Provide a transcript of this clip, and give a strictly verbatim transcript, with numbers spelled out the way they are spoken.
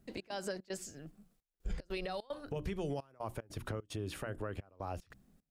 because of just because we know him. Well, people want offensive coaches. Frank Reich had a lot of success.